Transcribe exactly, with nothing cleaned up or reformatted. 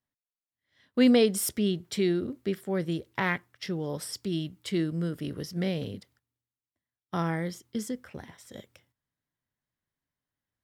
We made Speed two before the actual Speed two movie was made. Ours is a classic.